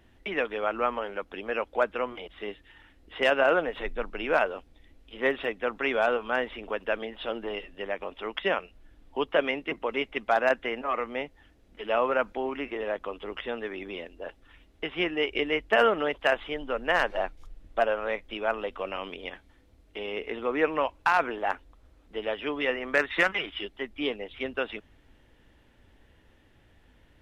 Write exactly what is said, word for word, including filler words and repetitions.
Y lo que evaluamos en los primeros cuatro meses se ha dado en el sector privado. Y del sector privado, más de cincuenta mil son de, de la construcción. Justamente por este parate enorme de la obra pública y de la construcción de viviendas. Es decir, el, el Estado no está haciendo nada para reactivar la economía. Eh, el gobierno habla de la lluvia de inversiones y si usted tiene ciento cincuenta